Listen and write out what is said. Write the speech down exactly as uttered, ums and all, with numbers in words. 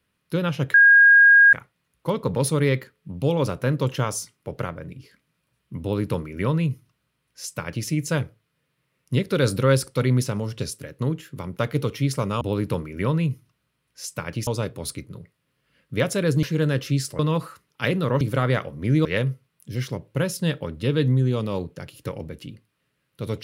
Tu je naša k***ka. Koľko bosoriek bolo za tento čas popravených? Boli to milióny? Státisíce? Niektoré zdroje, s ktorými sa môžete stretnúť, vám takéto čísla na boli to milióny? Státisíce naozaj poskytnú. Viaceré z nich šírené číslo a jednoročných vravia o milióne, že šlo presne o deväť miliónov takýchto obetí. Toto